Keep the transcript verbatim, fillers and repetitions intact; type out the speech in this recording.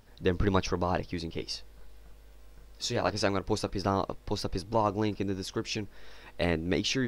than pretty much robotic using Case. So yeah, like I said, I'm gonna post up his down, post up his blog link in the description, and make sure